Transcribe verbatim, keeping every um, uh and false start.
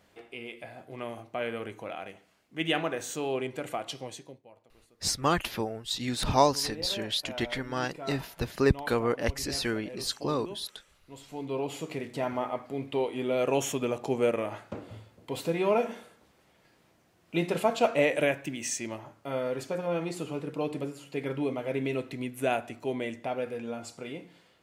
e un paio di auricolari. Vediamo adesso l'interfaccia come si comporta. Smartphones use hall sensors to determine if the flip cover accessory is closed. Uno sfondo rosso che richiama appunto il rosso della cover posteriore. L'interfaccia è reattivissima, uh, rispetto a come abbiamo visto su altri prodotti basati su Tegra due, magari meno ottimizzati come il tablet dell'Handspree.